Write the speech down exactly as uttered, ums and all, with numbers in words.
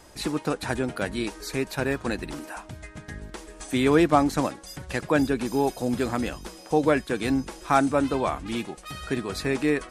시부터 자정까지 세 차례 보내드립니다. 브이오에이 방송은 객관적이고 공정하며 포괄적인 한반도와 미국 그리고 세계